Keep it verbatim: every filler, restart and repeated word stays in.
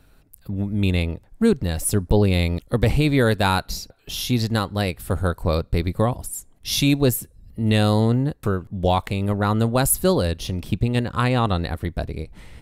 meaning rudeness or bullying or behavior that she did not like for her, quote, baby girls. She was known for walking around the West Village and keeping an eye out on everybody.